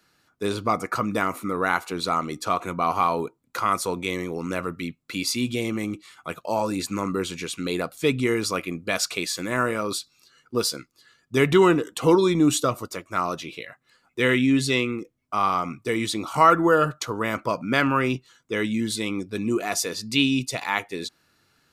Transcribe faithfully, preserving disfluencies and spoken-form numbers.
that's about to come down from the rafters on me, talking about how console gaming will never be P C gaming. Like, all these numbers are just made up figures, like in best case scenarios. Listen, they're doing totally new stuff with technology here. They're using um, they're using hardware to ramp up memory. They're using the new S S D to act as